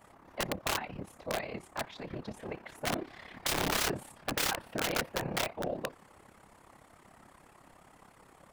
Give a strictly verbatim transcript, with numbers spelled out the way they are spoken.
ever buy his toys. Actually, he just licks them. And there's about three of them. They all look